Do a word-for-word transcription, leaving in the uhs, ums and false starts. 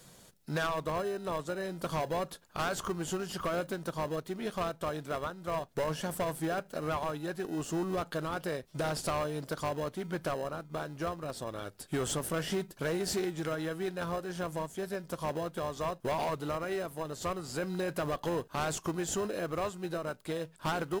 نهادهای ناظر انتخابات از کمیسیون شکایات انتخاباتی می‌خواهد تا این روند را با شفافیت، رعایت اصول و قناعت دسته‌های انتخاباتی بتواند به انجام رساند. یوسف رشید، رئیس اجرایی نهاد شفافیت انتخابات آزاد و عادلانه افغانستان، ضمن توقع از کمیسیون ابراز می‌دارد که هر دو